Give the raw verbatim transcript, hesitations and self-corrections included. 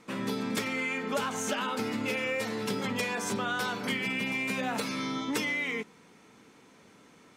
Ты в глаза мне не смотри.